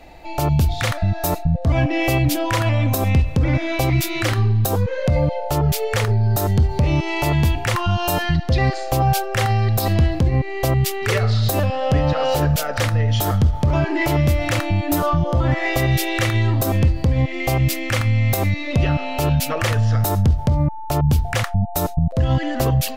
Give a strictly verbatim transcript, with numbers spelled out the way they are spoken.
running away with me. It was just my imagination. Yeah, it's just imagination. Running away with me. Yeah, now listen.